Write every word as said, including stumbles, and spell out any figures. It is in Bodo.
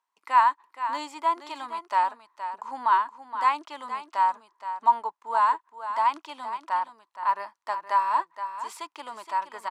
का नैजिदाइन किल'मिटार, घुमा दाइन किल'मिटार, मंगपुआ दाइन किल'मिटार आरो तागदाहा जिसे किल'मिटार गोजान।